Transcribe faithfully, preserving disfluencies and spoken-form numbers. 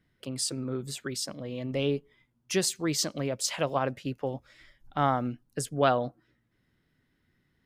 making some moves recently, and they just recently upset a lot of people um, as well.